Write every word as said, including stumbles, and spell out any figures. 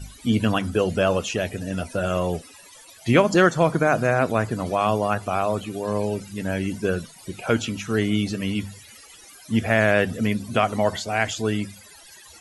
even like Bill Belichick in the N F L. Do y'all ever talk about that, like in the wildlife biology world? You know, the the coaching trees. I mean, you've, you've had, I mean, Doctor Marcus Lashley